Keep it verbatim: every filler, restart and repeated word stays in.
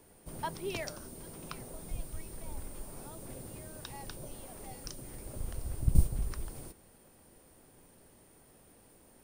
Up here.